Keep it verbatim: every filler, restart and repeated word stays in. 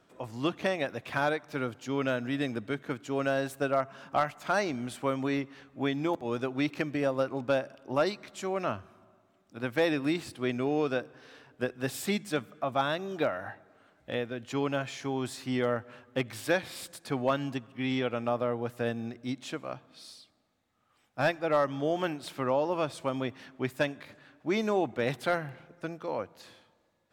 of looking at the character of Jonah and reading the book of Jonah is there are, are times when we, we know that we can be a little bit like Jonah. At the very least, we know that, that the seeds of, of anger uh, that Jonah shows here exist to one degree or another within each of us. I think there are moments for all of us when we, we think we know better than God.